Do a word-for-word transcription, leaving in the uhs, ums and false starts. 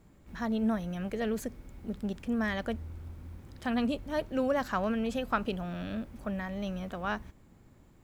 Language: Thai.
พลาดนิดหน่อยอย่างเงี้ยมันก็จะรู้สึกหงุดหงิดขึ้นมาแล้วก็ทั้งทั้งที่ถ้ารู้แหละค่ะว่ามันไม่ใช่ความผิดของคนนั้นอะไรเงี้ยแต่ว่า